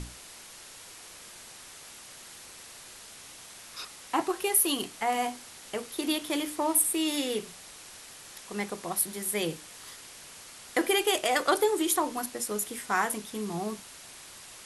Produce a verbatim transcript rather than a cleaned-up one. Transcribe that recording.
É porque assim, é, eu queria que ele fosse, como é que eu posso dizer? Eu queria que eu, eu tenho visto algumas pessoas que fazem, que montam